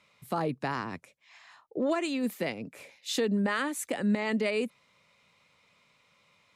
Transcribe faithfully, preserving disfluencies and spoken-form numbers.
fight back. What do you think? Should mask mandate